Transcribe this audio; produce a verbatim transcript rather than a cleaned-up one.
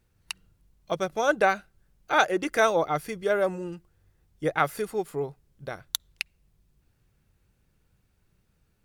Ɔpɛpɔn da a edi kan wɔ afe biara mu yɛ afe foforo da.